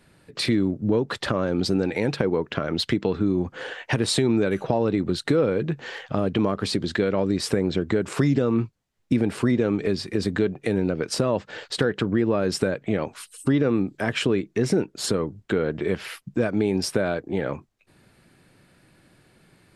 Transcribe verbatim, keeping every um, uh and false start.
to woke times and then anti-woke times, people who had assumed that equality was good, uh, democracy was good, all these things are good, freedom, even freedom is is a good in and of itself, start to realize that, you know, freedom actually isn't so good if that means that, you know,